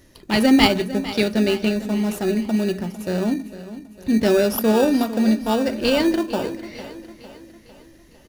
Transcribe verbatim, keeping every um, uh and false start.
Mas é médio, porque eu também tenho formação em comunicação. Então, eu sou uma comunicóloga e antropóloga.